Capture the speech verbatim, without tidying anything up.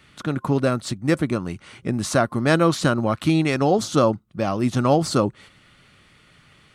It's going to cool down significantly in the Sacramento, San Joaquin, and also valleys, and also